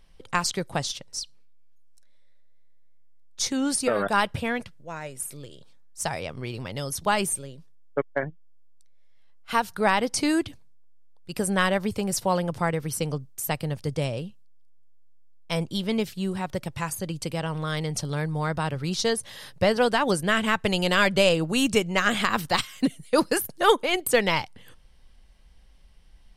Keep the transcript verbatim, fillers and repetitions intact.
ask your questions. Choose your right. godparent wisely. Sorry, I'm reading my notes. Wisely. Okay. Have gratitude, because not everything is falling apart every single second of the day. And even if you have the capacity to get online and to learn more about Orishas, Pedro, that was not happening in our day. We did not have that. There was no internet.